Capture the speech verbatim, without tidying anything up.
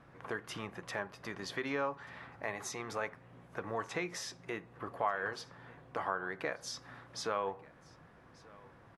thirteenth attempt to do this video, and it seems like the more takes it requires, the harder it gets. So